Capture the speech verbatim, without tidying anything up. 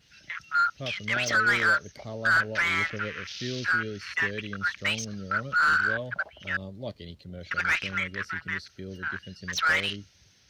Apart from that, I really like the colour, I like the look of it. It feels really sturdy and strong when you're on it as well. Um, like any commercial machine, I guess you can just feel the difference in the quality.